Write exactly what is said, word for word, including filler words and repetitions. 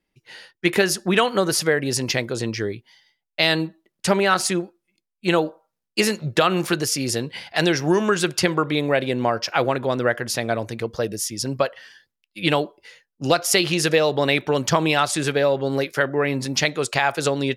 because we don't know the severity of Zinchenko's injury. And Tomiyasu, you know, isn't done for the season. And there's rumors of Timber being ready in March. I want to go on the record saying I don't think he'll play this season. But, you know, let's say he's available in April and Tomiyasu's available in late February and Zinchenko's calf is only a